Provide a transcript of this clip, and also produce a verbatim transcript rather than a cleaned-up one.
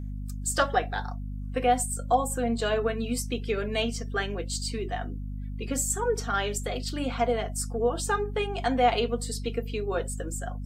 Stuff like that. The guests also enjoy when you speak your native language to them, because sometimes they're actually headed at school or something and they're able to speak a few words themselves.